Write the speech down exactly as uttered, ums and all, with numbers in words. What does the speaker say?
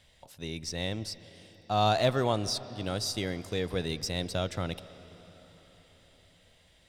for the exams. Uh, everyone's, you know, steering clear of where the exams are, trying to